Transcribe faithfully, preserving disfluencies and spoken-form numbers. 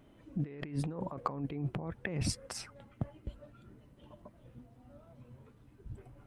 There is no accounting for tests.